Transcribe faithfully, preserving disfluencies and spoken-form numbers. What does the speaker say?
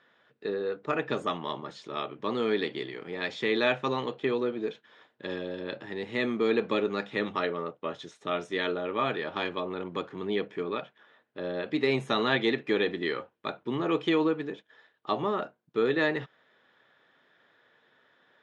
Eee, para kazanma amaçlı abi. Bana öyle geliyor. Yani şeyler falan okay olabilir. Eee, hani hem böyle barınak hem hayvanat bahçesi tarzı yerler var ya, hayvanların bakımını yapıyorlar. Eee, bir de insanlar gelip görebiliyor. Bak bunlar okay olabilir. Ama böyle hani